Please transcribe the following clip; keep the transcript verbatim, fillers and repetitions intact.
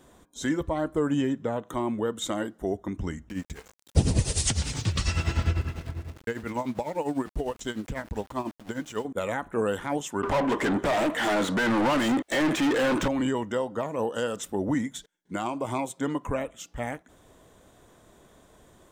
See the five thirty-eight dot com website for complete details. David Lombardo reports in Capital Confidential that after a House Republican PAC has been running anti-Antonio Delgado ads for weeks, now the House Democrats PAC